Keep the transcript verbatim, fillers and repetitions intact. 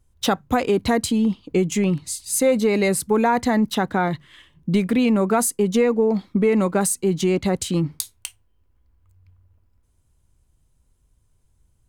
cappa e tati e juyi sei je les bo latan chaka digri nogas e jego be nogas e jetati.